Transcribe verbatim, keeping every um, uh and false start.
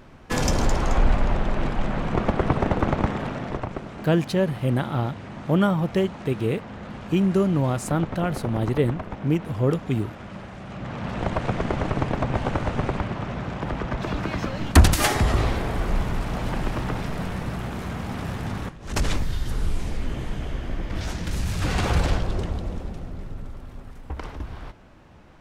ᱠᱟᱞᱪᱟᱨ ᱦᱮᱱᱟᱜᱼᱟ, ᱚᱱᱟ ᱦᱚᱛᱮᱡ ᱛᱮᱜᱮ ᱤᱧ ᱫᱚ ᱱᱚᱣᱟ ᱥᱟᱱᱛᱟᱲ ᱥᱚᱢᱟᱡᱽ ᱨᱮᱱ ᱢᱤᱫ ᱦᱚᱲ ᱦᱩᱭᱩᱜ